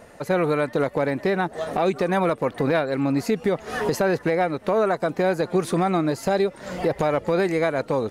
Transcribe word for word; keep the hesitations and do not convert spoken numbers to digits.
Hacerlo durante la cuarentena, hoy tenemos la oportunidad, el municipio está desplegando todas las cantidades de recursos humanos necesarios para poder llegar a todos.